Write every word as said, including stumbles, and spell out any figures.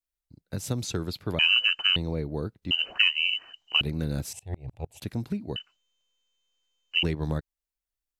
As some service provider giving away work due to getting the necessary inputs to complete work. Labor market